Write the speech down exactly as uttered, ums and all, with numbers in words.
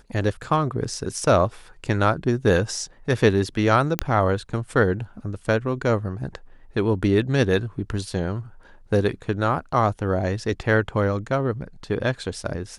And if Congress itself cannot do this, if it is beyond the powers conferred on the federal government, it will be admitted, we presume, that it could not authorize a territorial government to exercise